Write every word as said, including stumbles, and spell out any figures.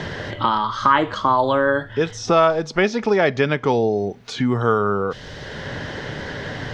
uh, high collar. It's uh, it's basically identical to her